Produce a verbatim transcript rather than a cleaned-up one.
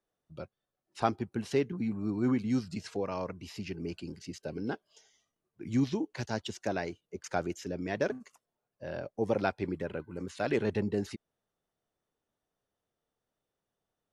but some people said we, we will use this for our decision making system. And use ከታች እስከ ላይ ኤክስካቬት ስለሚያደርግ ኦቨርላፕ የሚደረጉ ለምሳሌ redundancy